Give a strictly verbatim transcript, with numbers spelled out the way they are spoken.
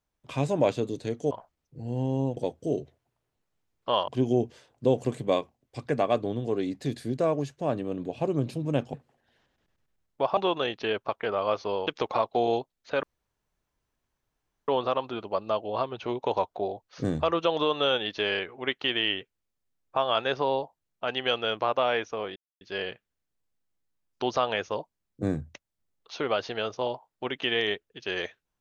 가서 마셔도 되고 어, 어 같고. 어. 그리고 너 그렇게 막 밖에 나가 노는 거를 이틀 둘 다 하고 싶어? 아니면 뭐 하루면 충분할 거? 뭐 한도는 이제 밖에 나가서 집도 가고 새로운 사람들도 만나고 하면 좋을 것 같고 응. 하루 정도는 이제 우리끼리 방 안에서 아니면은 바다에서 이제 노상에서 응. 술 마시면서 우리끼리 이제